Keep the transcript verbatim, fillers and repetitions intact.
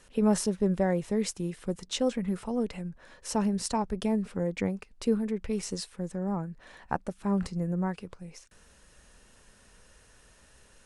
He must have been very thirsty, for the children who followed him saw him stop again for a drink two hundred paces further on, at the fountain in the marketplace.